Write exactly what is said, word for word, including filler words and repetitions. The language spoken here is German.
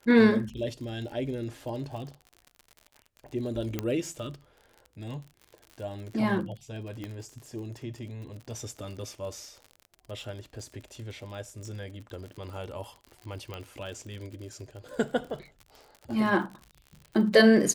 mhm. und dann vielleicht mal einen eigenen Font hat, den man dann geraced hat, ne? Dann kann ja. man auch selber die Investitionen tätigen und das ist dann das, was wahrscheinlich perspektivisch am meisten Sinn ergibt, damit man halt auch manchmal ein freies Leben genießen kann. Ja, und dann ist